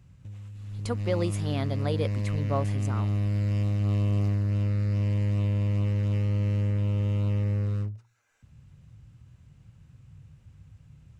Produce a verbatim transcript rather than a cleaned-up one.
He took Billy's hand and laid it between both his own.